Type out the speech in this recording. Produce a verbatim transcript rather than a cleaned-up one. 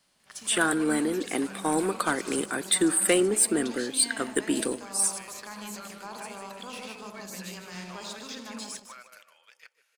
John Lennon and Paul McCartney are two famous members of the Beatles.